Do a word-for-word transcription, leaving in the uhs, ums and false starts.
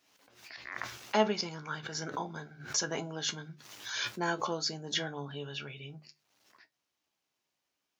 Every day in life is an omen, said the Englishman, now closing the journal he was reading.